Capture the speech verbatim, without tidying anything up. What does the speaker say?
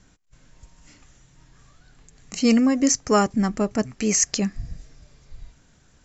фильмы бесплатно по подписке